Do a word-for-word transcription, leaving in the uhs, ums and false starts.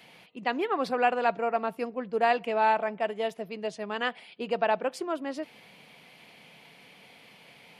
Y también vamos a hablar de la programación cultural que va a arrancar ya este fin de semana y que para próximos meses